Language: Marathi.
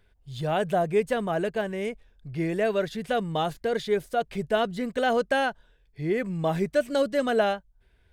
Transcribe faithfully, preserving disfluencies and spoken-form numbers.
या जागेच्या मालकाने गेल्या वर्षीचा मास्टर शेफचा खिताब जिंकला होता हे माहीतच नव्हते मला!